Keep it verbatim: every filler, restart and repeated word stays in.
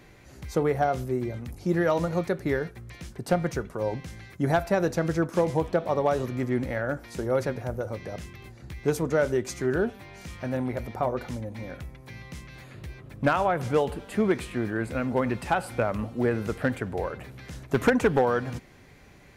So we have the um, heater element hooked up here, the temperature probe. You have to have the temperature probe hooked up, otherwise it'll give you an error, so you always have to have that hooked up. This will drive the extruder, and then we have the power coming in here. Now I've built two extruders, and I'm going to test them with the printer board. The printer board